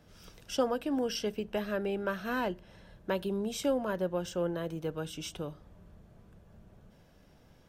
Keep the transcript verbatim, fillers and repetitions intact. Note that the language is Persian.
شما که مشرفید به همه محل، مگه میشه اومده باشه و ندیده باشیش تو؟